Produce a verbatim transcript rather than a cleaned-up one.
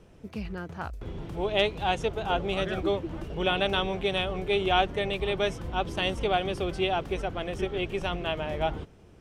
कहना था। वो एक ऐसे आदमी है जिनको भुलाना नामुमकिन है, उनके याद करने के लिए बस आप साइंस के बारे में सोचिए, आपके सपने सिर्फ एक ही सामने आएगा।